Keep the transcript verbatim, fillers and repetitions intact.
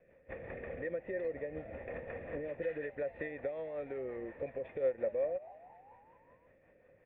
Les matières organiques, on est en train de les placer dans le composteur là-bas.